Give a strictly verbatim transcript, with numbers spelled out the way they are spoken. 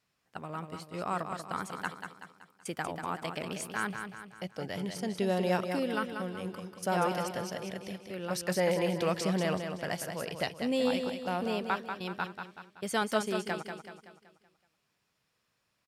tavallaan pystyy arvostamaan sitä, sitä omaa tekemistään. Että on tehnyt sen työn ja kyllä. on niin kuin saanut itsestänsä irti, kyllä. koska se, niihin tuloksiinhan ei loppupeleissä voi itse niin, vaikuttaa. Niinpä, niinpä. Ja se on tosi ikävä.